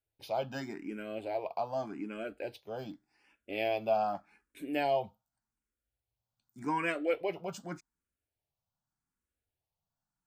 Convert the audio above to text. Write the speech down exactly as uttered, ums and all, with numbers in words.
So I dig it, you know, I, I love it, you know, that, that's great. And uh, now, going out, what, what, what's, what's,